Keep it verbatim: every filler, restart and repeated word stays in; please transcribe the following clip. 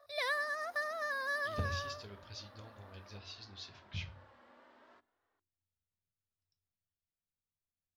Il assiste le président dans l'exercice de ses fonctions.